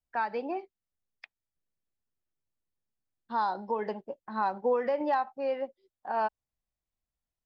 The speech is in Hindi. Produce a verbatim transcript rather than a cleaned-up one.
का देंगे। हाँ गोल्डन, हाँ गोल्डन या फिर